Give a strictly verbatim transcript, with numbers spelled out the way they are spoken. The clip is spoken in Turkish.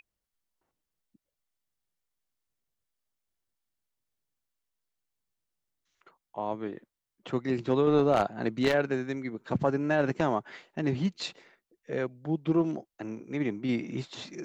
Abi çok ilginç olurdu da hani bir yerde dediğim gibi kafa dinlerdik ama hani hiç e, bu durum hani ne bileyim bir hiç